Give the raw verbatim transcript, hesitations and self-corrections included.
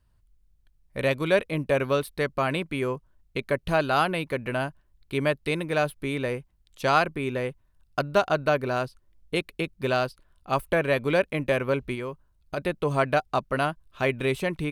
regular ਇੰਟਰਵਲਸ 'ਤੇ ਪਾਣੀ ਪੀਓ ਇਕੱਠਾ ਲਾਹ ਨਹੀਂ ਕੱਢਣਾ ਕਿ ਮੈਂ ਤਿੰਨ ਗਲਾਸ ਪੀ ਲਏ ਚਾਰ ਪੀ ਲਏ ਅੱਧਾ ਅੱਧਾ ਗਲਾਸ ਇੱਕ ਇੱਕ ਗਲਾਸ ਆਫਟਰ ਰੈਗੂਲਰ ਇੰਟਰਵਲ ਪੀਓ ਅਤੇ ਤੁਹਾਡਾ ਆਪਣਾ ਹਾਈਡ੍ਰੇਸ਼ਨ ਠੀਕ